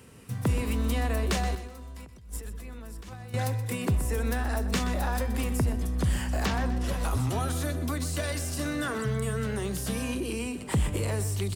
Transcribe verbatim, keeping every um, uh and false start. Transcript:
Ты Венера, я Юпитер, ты Москва, я Питер, на одной орбите. А, а может быть счастье нам не найти, если